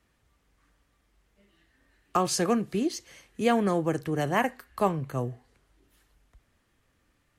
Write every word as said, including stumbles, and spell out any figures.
Al segon pis hi ha una obertura d'arc còncau.